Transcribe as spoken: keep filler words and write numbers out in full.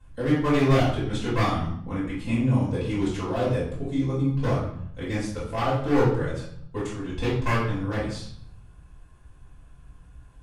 Everybody laughed at Mister Bonham when it became known that he was to ride that poky-looking plug against the five thoroughbreds which were to take part in the race.